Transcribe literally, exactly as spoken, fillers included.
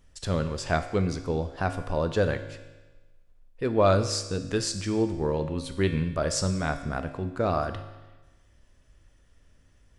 His tone was half whimsical, half apologetic. It was that this jeweled world was ridden by some mathematical god.